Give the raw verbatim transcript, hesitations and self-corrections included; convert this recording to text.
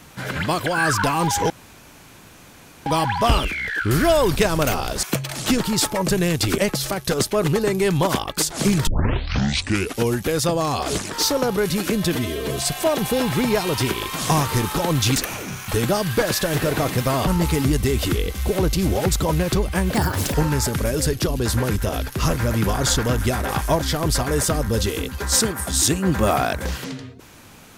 बकवास डांस होगा बंद। रोल कैमरास, क्योंकि स्पॉन्टेनिटी एक्स फैक्टर्स पर मिलेंगे मार्क्स। के उल्टे सवाल, celebrity interviews, fun film reality, आखिर कौन जीत देगा बेस्ट एंकर का खिताब? आने के लिए देखिए क्वालिटी वॉल्स कॉर्नेटो एंकर उन्नीस अप्रैल से चौबीस मई तक हर रविवार सुबह ग्यारह और शाम साढ़े सात बजे सिर्फ ज़िंग पर।